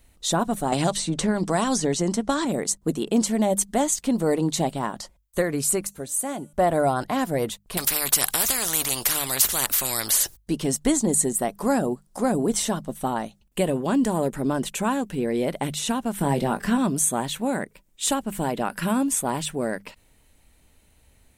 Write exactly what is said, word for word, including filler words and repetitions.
Shopify helps you turn browsers into buyers with the internet's best converting checkout. thirty-six percent better on average compared to other leading commerce platforms. Because businesses that grow, grow with Shopify. Get a one dollar per month trial period at shopify.com slash work. Shopify.com slash work.